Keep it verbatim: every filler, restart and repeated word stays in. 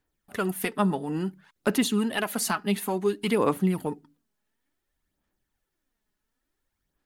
klokken fem om morgenen, og desuden er der forsamlingsforbud i det offentlige rum.